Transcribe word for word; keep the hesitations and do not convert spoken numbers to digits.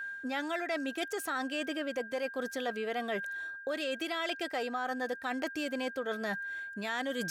ഞങ്ങളുടെ മികച്ച സാങ്കേതിക വിദഗ്ധരെക്കുറിച്ചുള്ള വിവരങ്ങൾ ഒരു എതിരാളിക്ക് കൈമാറുന്നത് കണ്ടെത്തിയതിനെ തുടർന്ന് ഞാനൊരു